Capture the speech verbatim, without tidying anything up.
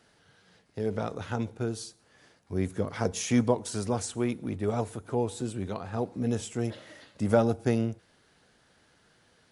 Hear about the hampers. We've got had shoeboxes last week. We do alpha courses. We've got a help ministry developing.